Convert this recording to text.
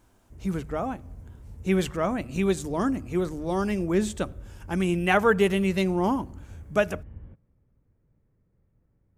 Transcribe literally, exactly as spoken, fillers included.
He was growing. He was growing. He was learning. He was learning wisdom. I mean, he never did anything wrong. But the